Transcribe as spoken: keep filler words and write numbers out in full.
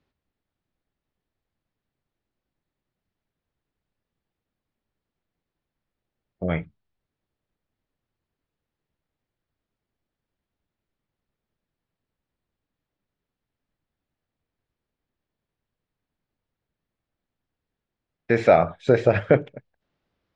Oui, c'est ça, c'est ça.